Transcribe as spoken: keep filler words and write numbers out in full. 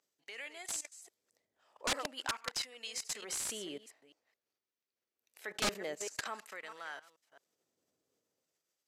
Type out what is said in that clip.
bitterness, or it can be opportunities to receive forgiveness, comfort, and love.